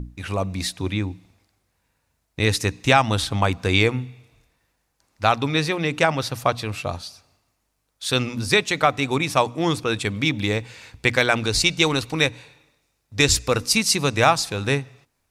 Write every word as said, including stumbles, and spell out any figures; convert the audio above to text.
ești la bisturiu, ne este teamă să mai tăiem, dar Dumnezeu ne cheamă să facem și asta. Sunt zece categorii sau unsprezece în Biblie pe care le-am găsit eu, ne spune, despărțiți-vă de astfel de